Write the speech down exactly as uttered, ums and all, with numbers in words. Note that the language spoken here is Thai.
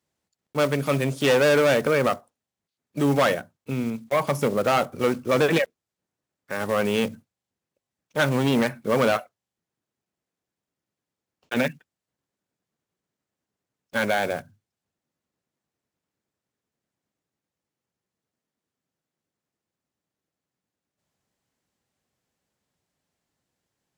มันเป็นคอนเทนต์ครีเอเตอร์ด้วยก็เลยแบบดูบ่อยอ่ะอืมเพราะว่าความสนุกเราก็เราเราได้เรียนอ่าประมาณนี้อ่ะคุณมีอีกไหมหรือว่าหมดแล้วอันนะอ่าได้ได้